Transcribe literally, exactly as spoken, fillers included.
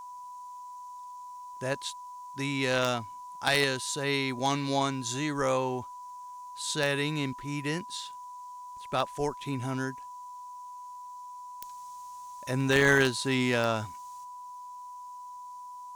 That's the uh, I S A one ten setting impedance. It's about fourteen hundred. And there is the uh,